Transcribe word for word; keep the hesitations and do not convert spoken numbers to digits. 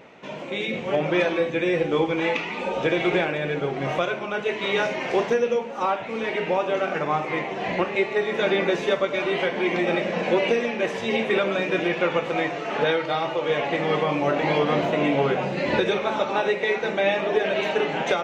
कि बॉम्बे वाले ਜਿਹੜੇ ਲੋਕ ਨੇ ਜਿਹੜੇ ਲੁਧਿਆਣੇ ਵਾਲੇ ਲੋਕ ਨੇ ਫਰਕ ਉਹਨਾਂ 'ਚ ਕੀ ਆ ਉੱਥੇ ਦੇ ਲੋਕ ਆਰਟ ਨੂੰ ਲੈ ਕੇ ਬਹੁਤ ਜ਼ਿਆਦਾ ਐਡਵਾਂਸ ਨੇ ਹੁਣ ਇੱਥੇ ਦੀ ਤੁਹਾਡੀ ਇੰਡਸਟਰੀ ਆਪਾਂ ਕਹਿੰਦੇ ਫੈਕਟਰੀ ਕਰੀ ਜਾਂਦੇ ਉੱਥੇ ਦੀ ਇੰਡਸਟਰੀ ਹੀ ਫਿਲਮ ਲਾਈਨ ਦੇ ਰਿਲੇਟਡ ਪਰਸਨ ਨੇ ਚਾਹੇ ਉਹ ਡਾਂਸ ਹੋਵੇ ਐਕਟਿੰਗ ਹੋਵੇ ਭਾਵੇਂ ਮਾਡਲਿੰਗ ਹੋਵੇ ਸਿੰਗਿੰਗ ਹੋਵੇ ਤੇ ਜਦੋਂ ਮੈਂ ਸਪਨਾ ਦੇਖਿਆ ਤਾਂ ਮੈਂ ਲੁਧਿਆਣੇ ਸਿਰਫ